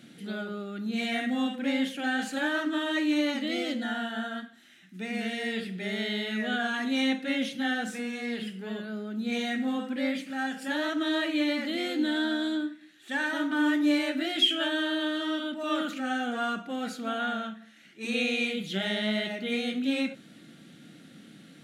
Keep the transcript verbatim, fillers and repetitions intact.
Do niemu przyszła sama jedyna, byś była niepyszna, byś do niemu przyszła sama jedyna, sama nie wyszła, posłała posła i że ty mnie